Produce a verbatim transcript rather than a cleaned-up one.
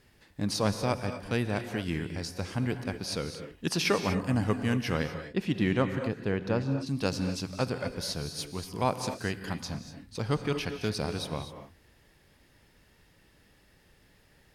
And so I thought I'd play that for you as the hundredth episode. It's a short one, and I hope you enjoy it. If you do, don't forget there are dozens and dozens of other episodes with lots of great content, so I hope you'll check those out as well.